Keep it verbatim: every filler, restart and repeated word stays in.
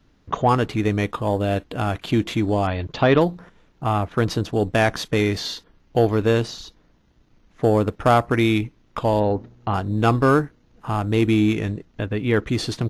quantity, they may call that uh, Q T Y. And title, uh, for instance, we'll backspace over this. For the property called uh, number, uh, maybe in uh, the E R P system